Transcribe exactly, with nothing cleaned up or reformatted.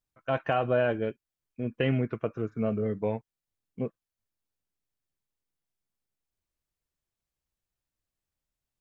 acaba, é, não tem muito patrocinador bom. Não-